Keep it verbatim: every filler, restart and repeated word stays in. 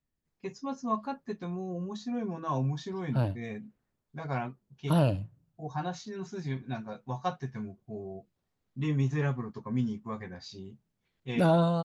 結末分かってても面白いものは面白いはい。ので、だから結局はい。こう話の筋なんか分かっててもこう、レ・ミゼラブルとか見に行くわけだし、えーあ